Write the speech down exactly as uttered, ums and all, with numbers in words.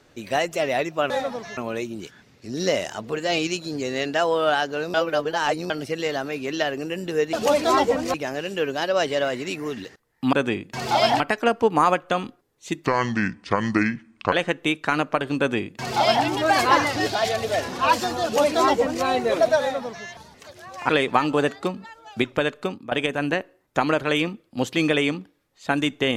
நீ கதைச்சாலே அடிப்பான உழைக்கிங்க இல்லை அப்படிதான் இருக்கீங்க. ரெண்டா ஒரு ஆக்களும் அப்படி அஞ்சு செல்லு எல்லாமே எல்லாருக்கும் ரெண்டு பேரும் இருக்காங்க. ரெண்டு பேரும் அரவா சேரவாச்சி ஊரில் மறது மட்டக்களப்பு மாவட்டம் சித்தாண்டி சந்தை களை கட்டி காணப்படுகின்றது. களை வாங்குவதற்கும் விற்பதற்கும் வருகை தந்த தமிழர்களையும் முஸ்லிம்களையும் சந்தித்தேன்.